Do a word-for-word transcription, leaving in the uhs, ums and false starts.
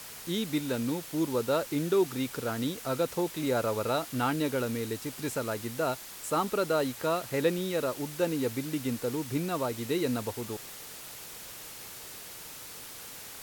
ಈ ಬಿಲ್ಲನ್ನು ಪೂರ್ವದ ಇಂಡೋ-ಗ್ರೀಕ್ ರಾಣಿ ಅಗಥೋಕ್ಲಿಯಾರವರ ನಾಣ್ಯಗಳ ಮೇಲೆ ಚಿತ್ರಿಸಲಾಗಿದ್ದ ಸಾಂಪ್ರದಾಯಿಕ ಹೆಲೆನೀಯರ ಉದ್ದನೆಯ ಬಿಲ್ಲಿಗಿಂತಲೂ ಭಿನ್ನವಾಗಿದೆ ಎನ್ನಬಹುದು.